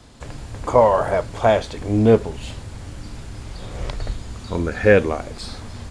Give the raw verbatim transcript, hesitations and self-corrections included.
car have plastic nipples on the headlights.